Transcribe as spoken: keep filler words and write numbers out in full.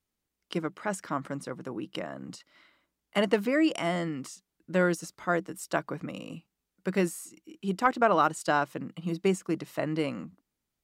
give a press conference over the weekend. And at the very end, there was this part that stuck with me because he talked about a lot of stuff and he was basically defending